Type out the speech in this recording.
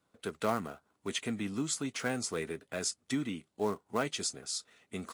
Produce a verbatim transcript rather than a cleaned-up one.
of dharma, which can be loosely translated as duty or righteousness, includes